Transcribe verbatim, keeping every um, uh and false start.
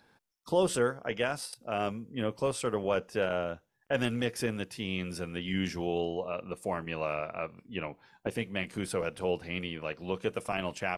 closer, I guess, um, you know, closer to what, uh, and then mix in the teens and the usual, uh, the formula of, you know, I think Mancuso had told Haney, like, look at the final chapter.